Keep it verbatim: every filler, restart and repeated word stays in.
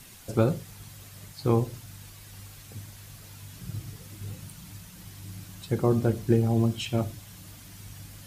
as well. So check out that play, how much uh,